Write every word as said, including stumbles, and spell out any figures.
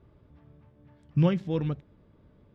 No hay forma